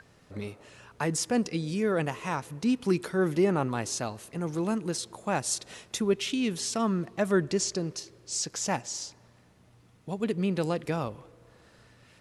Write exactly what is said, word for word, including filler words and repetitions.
me. I'd spent a year and a half deeply curved in on myself in a relentless quest to achieve some ever-distant success. What would it mean to let go?